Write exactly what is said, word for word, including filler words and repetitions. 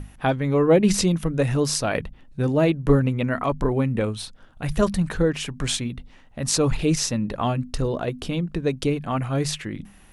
Having already seen from the hillside the light burning in our upper windows, I felt encouraged to proceed, and so hastened on till I came to the gate on High Street.